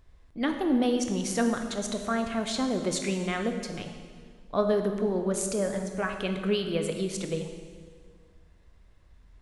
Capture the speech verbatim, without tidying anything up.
Nothing amazed me so much as to find how shallow the stream now looked to me, although the pool was still as black and greedy as it used to be.